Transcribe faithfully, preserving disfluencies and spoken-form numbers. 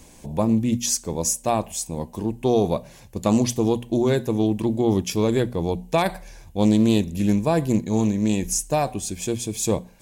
бомбического, статусного, крутого, потому что вот у этого, у другого человека вот так, он имеет Геленваген, и он имеет статус, и все-все-все.